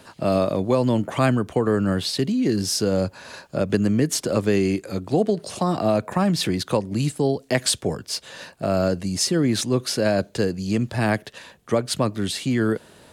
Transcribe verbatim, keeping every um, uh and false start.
uh, a well-known crime reporter in our city, has uh, uh, been in the midst of a, a global cl- uh, crime series called Lethal Exports. Uh, the series looks at uh, the impact drug smugglers here